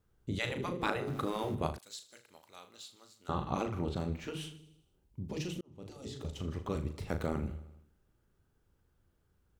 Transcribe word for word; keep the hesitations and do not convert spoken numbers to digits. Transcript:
ییٚلہِ بہٕ پنٕنۍ کٲم وقتس پٮ۪ٹھ مۄکلاونس منٛز نااہل روزان چھُس بہٕ چھُس نہٕ وۄدٲسۍ گژھُن رُکٲوِتھ ہٮ۪کان